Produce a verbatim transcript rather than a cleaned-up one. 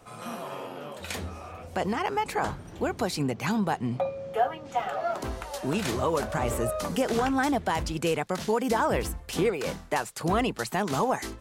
But not at Metro. We're pushing the down button. Going down. We've lowered prices. Get one line of five G data for forty dollars, period. That's twenty percent lower.